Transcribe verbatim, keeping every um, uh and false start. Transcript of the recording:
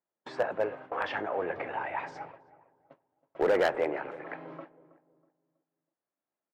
المستقبل عشان اقول لك اللي هيحصل. وراجع تاني على فكره.